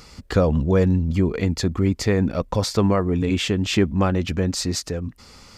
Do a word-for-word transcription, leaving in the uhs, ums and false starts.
um, when you're integrating a customer relationship management system